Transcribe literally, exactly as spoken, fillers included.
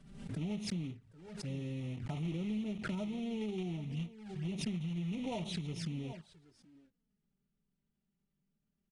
Então, assim, é, tá virando um mercado de, de, assim, de negócios, assim, né?